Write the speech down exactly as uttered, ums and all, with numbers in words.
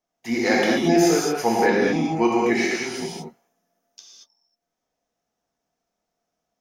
Die Ergebnisse von Berlin wurden gestrichen.